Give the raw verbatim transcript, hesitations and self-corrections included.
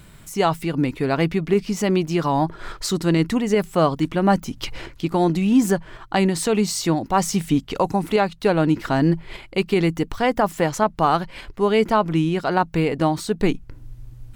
a affirmé que la République islamique d'Iran soutenait tous les efforts diplomatiques qui conduisent à une solution pacifique au conflit actuel en Ukraine et qu'elle était prête à faire sa part pour établir la paix dans ce pays.